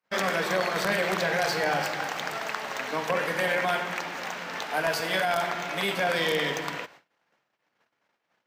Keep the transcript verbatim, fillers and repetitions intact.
La ciudad de Buenos Aires, muchas gracias, don Jorge Tellerman, a la señora ministra de